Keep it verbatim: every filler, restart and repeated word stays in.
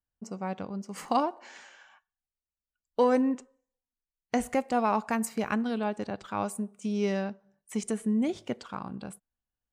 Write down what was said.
und so weiter und so fort. Und es gibt aber auch ganz viele andere Leute da draußen, die sich das nicht getrauen, das